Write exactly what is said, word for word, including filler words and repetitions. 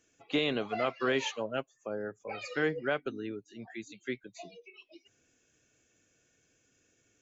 The gain of an operational amplifier falls very rapidly with increasing frequency.